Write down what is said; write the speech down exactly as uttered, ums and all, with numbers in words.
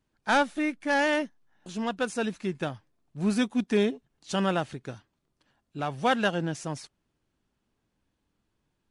Africa, je m'appelle Salif Keita. Vous écoutez Channel Africa, la voix de la Renaissance.